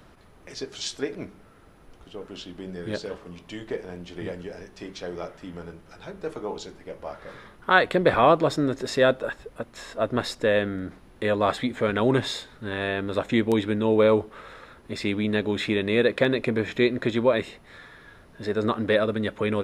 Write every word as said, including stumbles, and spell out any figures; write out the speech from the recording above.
Is it frustrating? Because obviously being there yep. yourself, when you do get an injury and, you, and it takes out that team in, and, and how difficult is it to get back in? Ah, it can be hard. Listen, to say I'd, I'd, I'd missed um, air last week for an illness. Um, there's a few boys we know well. You see wee niggles here and there. It can it can be frustrating because you want to. I say there's nothing better than when you're playing all